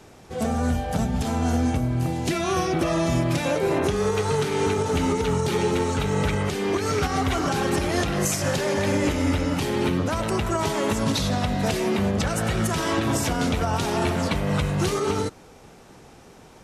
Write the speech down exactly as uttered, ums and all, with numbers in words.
Just in time for sunrise.